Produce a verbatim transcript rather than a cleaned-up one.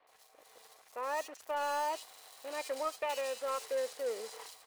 side to side. Then I can work that edge off there too.